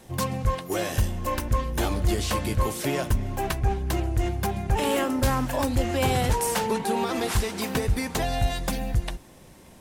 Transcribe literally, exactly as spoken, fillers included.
We, na mjeshi kikofia. A M Ram on the beat. Utuma message baby baby.